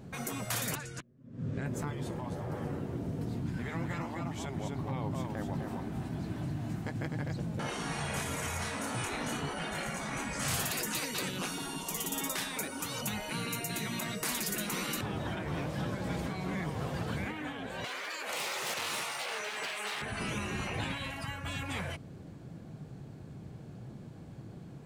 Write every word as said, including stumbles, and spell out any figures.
That's how you're supposed to work. If you don't get one hundred percent close, you can't walk.